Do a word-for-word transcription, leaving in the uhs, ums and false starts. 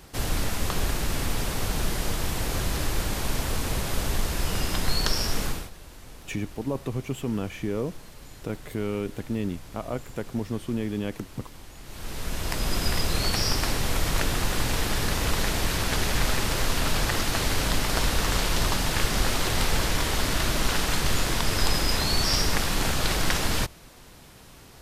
Čiže podľa toho, čo som našiel, tak, tak není. A ak, tak možno sú niekde nejaké...